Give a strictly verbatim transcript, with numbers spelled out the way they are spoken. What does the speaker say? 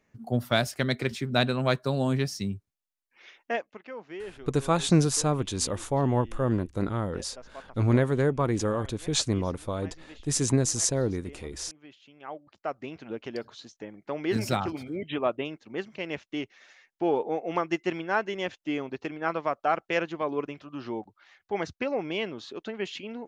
confesso que a minha criatividade não vai tão longe assim. But the fashions of savages are far more permanent than ours, and whenever their bodies are artificially modified, this is necessarily the case. Algo que está dentro daquele ecossistema. Então, mesmo Exato. que aquilo mude lá dentro, mesmo que a N F T, pô, uma determinada N F T, um determinado avatar perde valor dentro do jogo. Pô, mas pelo menos eu estou investindo